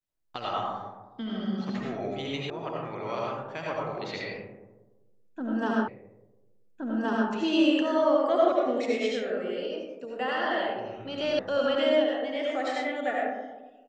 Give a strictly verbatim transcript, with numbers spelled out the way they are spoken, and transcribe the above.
อ๋อเหรอหดหู่พี่นี่คือว่าหดหู่หรือว่าแค่หดหู่เฉยสำหรับสำหรับพี่ก็ก็หดหูเฉยๆดูได้ๆอืมไม่ได้เออไม่ได้ไม่ได้ question ว่าแบบ